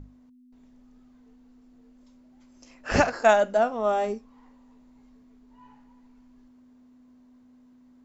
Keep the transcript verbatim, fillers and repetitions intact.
хаха давай